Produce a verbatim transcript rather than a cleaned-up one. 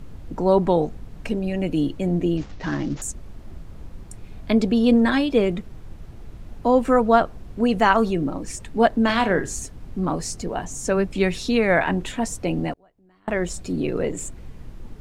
global community in these times, and to be united over what we value most, what matters most to us. So if you're here, I'm trusting that what matters to you is